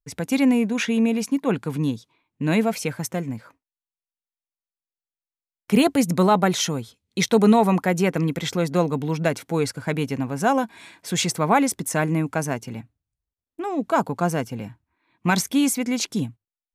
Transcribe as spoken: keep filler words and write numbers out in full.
Потерянные души имелись не только в ней, но и во всех остальных. Крепость была большой, и чтобы новым кадетам не пришлось долго блуждать в поисках обеденного зала, существовали специальные указатели. Ну, как указатели? Морские светлячки.